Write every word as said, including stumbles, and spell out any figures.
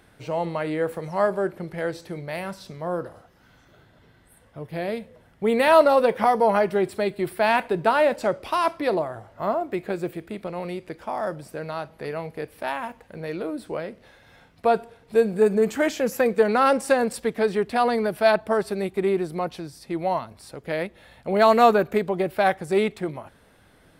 Jean Mayer from Harvard compares to mass murder. Okay? We now know that carbohydrates make you fat. The diets are popular, huh? Because if you, people don't eat the carbs, they're not, they don't get fat and they lose weight. But the, the nutritionists think they're nonsense because you're telling the fat person he could eat as much as he wants, okay? And we all know that people get fat because they eat too much.